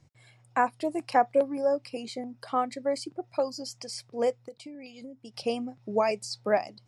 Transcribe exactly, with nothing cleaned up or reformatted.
After the capital relocation, controversy proposals to split the two regions became widespread.